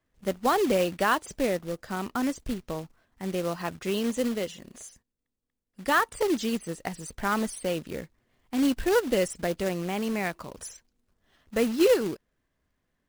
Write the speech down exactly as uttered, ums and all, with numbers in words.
that one day God's Spirit will come on His people and they will have dreams and visions. God sent Jesus as His promised Savior, and He proved this by doing many miracles. But you,